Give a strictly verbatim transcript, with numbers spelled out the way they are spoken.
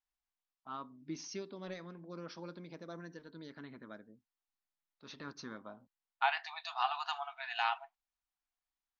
আহ বিশ্বেও তোমার এমন বড় রসগোল্লা তুমি খেতে পারবে না যেটা তুমি এখানে খেতে পারবে। তো সেটা হচ্ছে ব্যাপার। আরে তুমি তো ভালো কথা মনে করে দিলে।